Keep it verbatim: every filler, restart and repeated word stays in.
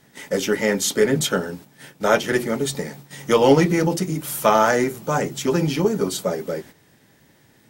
As your hands spin and turn, nod your head if you understand. You'll only be able to eat five bites. You'll enjoy those five bites.